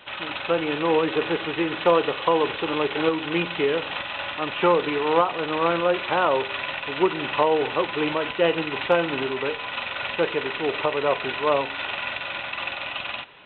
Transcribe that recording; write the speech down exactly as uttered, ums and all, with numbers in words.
There's plenty of noise. If this was inside the hull of something like an old meteor, I'm sure it'd be rattling around like hell. A wooden hull hopefully might deaden the sound a little bit, especially if it's all covered up as well.